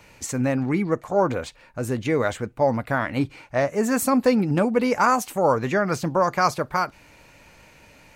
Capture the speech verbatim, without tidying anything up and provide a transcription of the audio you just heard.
and then re-record it as a duet with Paul McCartney. Uh, is this something nobody asked for? The journalist and broadcaster Pat